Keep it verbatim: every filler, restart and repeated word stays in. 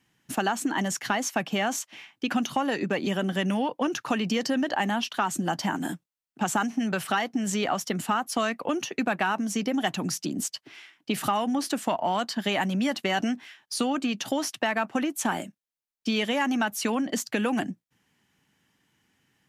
Verlassen eines Kreisverkehrs die Kontrolle über ihren Renault und kollidierte mit einer Straßenlaterne. Passanten befreiten sie aus dem Fahrzeug und übergaben sie dem Rettungsdienst. Die Frau musste vor Ort reanimiert werden, so die Trostberger Polizei. Die Reanimation ist gelungen.